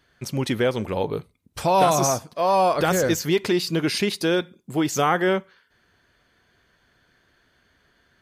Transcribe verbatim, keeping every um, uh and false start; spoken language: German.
ins Multiversum glaube. Boah, das ist, oh, okay. das ist wirklich eine Geschichte, wo ich sage,